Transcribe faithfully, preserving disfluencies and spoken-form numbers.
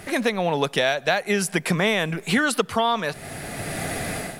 Second thing I want to look at, that is the command. Here's the promise.